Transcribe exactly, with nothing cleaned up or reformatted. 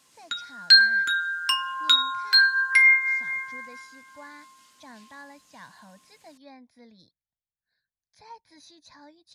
再吵啦！你们看，小猪的西瓜长到了小猴子的院子里。再仔细瞧一瞧，